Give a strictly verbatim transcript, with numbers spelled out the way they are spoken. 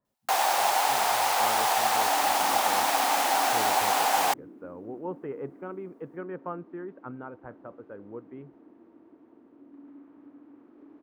But, you know, Vargas and Blake seem to play the Vegas. So we'll, we'll see. It's gonna be it's gonna be a fun series. I'm not as hyped up as I would be.